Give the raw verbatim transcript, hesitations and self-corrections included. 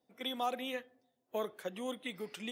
टंकरी मारनी है और खजूर की गुठली